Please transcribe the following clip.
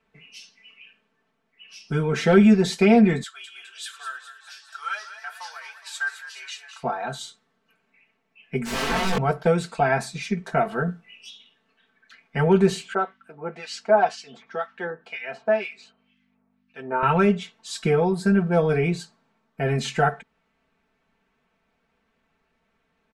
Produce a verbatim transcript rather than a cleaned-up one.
We will show you the standards we use for a good F O A certification class, examine what those classes should cover, and we'll, we'll discuss instructor K S As, the knowledge, skills, and abilities that instructors